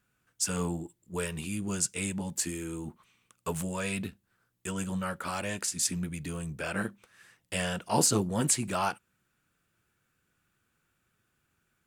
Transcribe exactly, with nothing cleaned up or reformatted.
So when he was able to avoid illegal narcotics, he seemed to be doing better. And also, once he got